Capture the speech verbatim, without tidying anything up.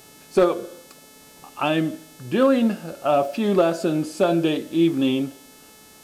So I'm doing a few lessons Sunday evening